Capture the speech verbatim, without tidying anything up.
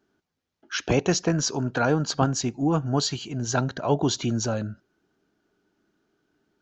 Spätestens um dreiundzwanzig Uhr muss ich in Sankt Augustin sein.